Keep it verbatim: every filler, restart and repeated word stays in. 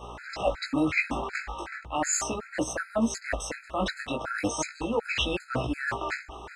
Some steps in front of the